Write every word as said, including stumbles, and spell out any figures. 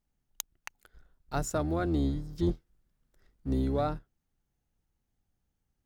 Asamoa ni iji ni wa